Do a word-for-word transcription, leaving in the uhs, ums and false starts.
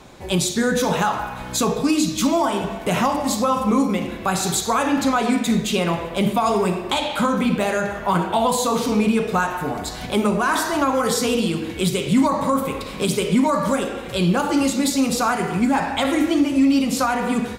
and spiritual health. So please join the Health is Wealth movement by subscribing to my YouTube channel and following at Kirby Better on all social media platforms. And the last thing I want to say to you is that you are perfect, is that you are great, and nothing is missing inside of you. You have everything that you need inside of you